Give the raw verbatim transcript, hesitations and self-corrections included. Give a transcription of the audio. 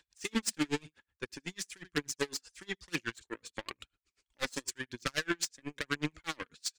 seems to me that to these three principles, three pleasures correspond, also three desires and governing powers.